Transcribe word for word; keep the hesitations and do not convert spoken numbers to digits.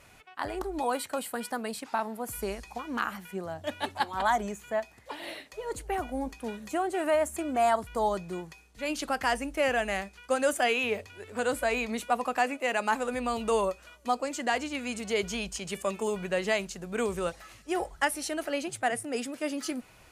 Além do Mosca, os fãs também shippavam você com a Marvila e com a Larissa. E eu te pergunto, de onde veio esse mel todo? Gente, com a casa inteira, né? Quando eu saí, quando eu saí, me shippava com a casa inteira. A Marvila me mandou uma quantidade de vídeo de edit, de fã-clube da gente, do Brúvila. E eu assistindo, eu falei, gente, parece mesmo que a gente